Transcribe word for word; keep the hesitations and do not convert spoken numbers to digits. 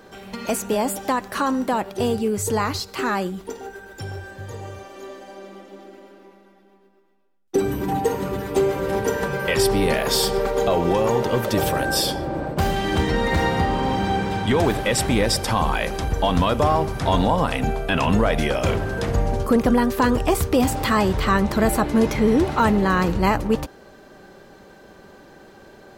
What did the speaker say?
เอส บี เอส ดอท คอม ดอท เอ ยู สแลช ไทยเอส บี เอสA world of difference. You're with เอส บี เอS Thai on mobile, online and on radio. คุณกำลังฟัง เอส บี เอส ไทยทางโทรศัพท์มือถือออนไลน์และวิท